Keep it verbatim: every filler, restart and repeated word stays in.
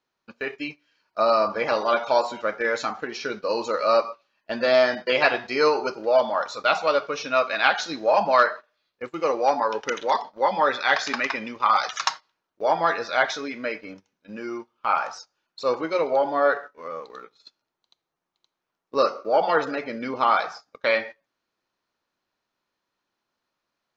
fifty. Um, they had a lot of call suits right there, so I'm pretty sure those are up. And then they had a deal with Walmart, so that's why they're pushing up. And actually, Walmart, if we go to Walmart real quick, Walmart is actually making new highs. Walmart is actually making new highs. So if we go to Walmart, well, where is, look, Walmart is making new highs, okay?